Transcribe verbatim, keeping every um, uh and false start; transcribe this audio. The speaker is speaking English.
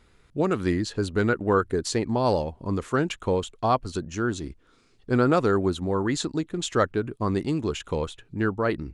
One of these has been at work at Saint Malo on the French coast opposite Jersey, and another was more recently constructed on the English coast near Brighton.